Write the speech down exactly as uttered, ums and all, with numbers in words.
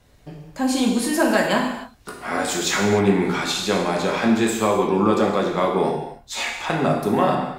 당신이 무슨 상관이야? 아주 장모님 가시자마자 한재수하고 롤러장까지 가고 살판 났더만.